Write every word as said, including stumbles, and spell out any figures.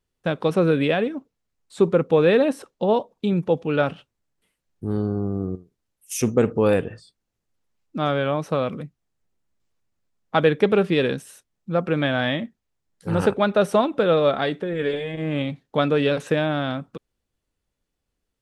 O sea, cosas de diario, superpoderes o impopular. Mm, superpoderes. A ver, vamos a darle. A ver, ¿qué prefieres? La primera, ¿eh? No sé Ajá. cuántas son, pero ahí te diré cuando ya sea